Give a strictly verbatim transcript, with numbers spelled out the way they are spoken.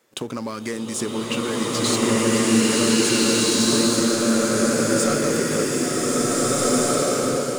talking about getting disabled children into school. South Africa.